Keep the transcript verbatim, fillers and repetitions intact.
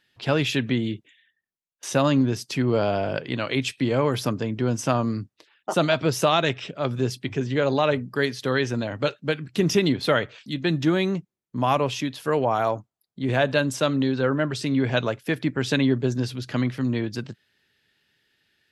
Kelly should be selling this to, uh, you know, H B O or something, doing some some episodic of this, because you got a lot of great stories in there. But but continue. Sorry, you'd been doing model shoots for a while. You had done some nudes. I remember seeing you had like fifty percent of your business was coming from nudes at the